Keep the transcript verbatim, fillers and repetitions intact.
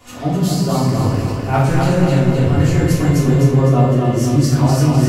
Almost zombie-like. After the Punisher explains a little more about the disease causing